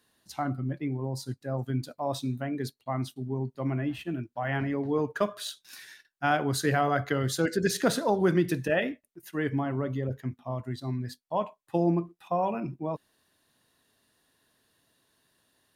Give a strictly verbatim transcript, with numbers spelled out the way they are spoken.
time permitting, we'll also delve into Arsene Wenger's plans for world domination and biennial World Cups. Uh, we'll see how that goes. So to discuss it all with me today, three of my regular compadres on this pod. Paul McParlin, welcome.